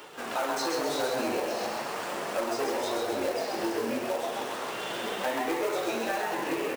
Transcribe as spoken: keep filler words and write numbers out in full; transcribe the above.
I would say most certainly yes. I would say most certainly yes. It is a new positive. And because we have the dream